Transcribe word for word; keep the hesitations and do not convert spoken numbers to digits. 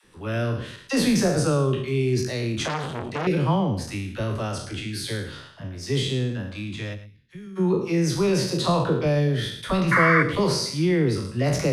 Well, this week's episode is a chat with David Holmes, the Belfast producer and musician and D J, who is with us to talk about twenty-five plus years of Let's Get